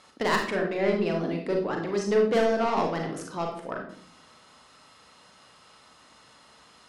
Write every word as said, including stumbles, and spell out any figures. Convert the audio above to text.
But after a merry meal and a good one, there was no bill at all when it was called for.